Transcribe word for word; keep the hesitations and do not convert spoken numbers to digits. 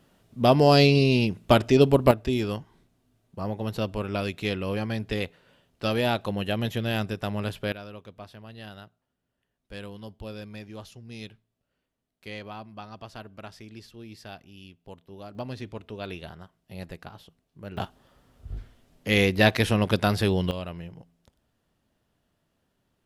Vamos a ir partido por partido. Vamos a comenzar por el lado izquierdo. Obviamente, todavía, como ya mencioné antes, estamos a la espera de lo que pase mañana. Pero uno puede medio asumir que van, van a pasar Brasil y Suiza y Portugal. Vamos a decir Portugal y Ghana, en este caso, ¿verdad? Eh, ya que son los que están segundo ahora mismo.